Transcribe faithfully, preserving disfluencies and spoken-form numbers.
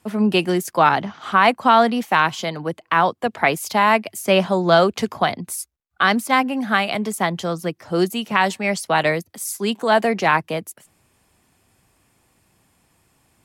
from Giggly Squad. High quality fashion without the price tag. Say hello to Quince. I'm snagging high-end essentials like cozy cashmere sweaters, sleek leather jackets.